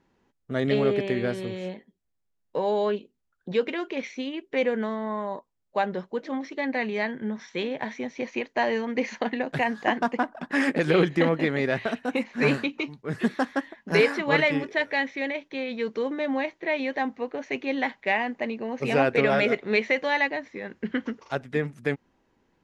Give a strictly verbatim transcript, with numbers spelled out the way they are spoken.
No hay ninguno que te diga eso. Eh, hoy, yo creo que sí, pero no. Cuando escucho música, en realidad no sé a ciencia cierta de dónde son los cantantes. Es lo último que mira. Sí. De hecho, igual hay Porque, muchas canciones que YouTube me muestra y yo tampoco sé quién las canta ni cómo o se llaman, sea, tú, pero me, a, me sé toda la canción. a ti te, te